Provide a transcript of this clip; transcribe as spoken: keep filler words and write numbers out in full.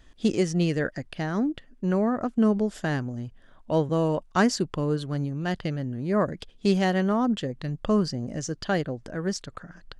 He is neither a count nor of noble family, although I suppose when you met him in New York he had an object in posing as a titled aristocrat.